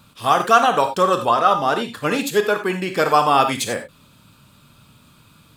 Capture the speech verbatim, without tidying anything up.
હાડકાના ડોક્ટરો દ્વારા મારી ઘણી છેતરપિંડી કરવામાં આવી છે.